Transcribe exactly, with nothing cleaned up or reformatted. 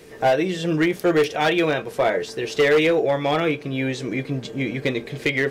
Uh, these are some refurbished audio amplifiers. They're stereo or mono. You can use you can you, you can configure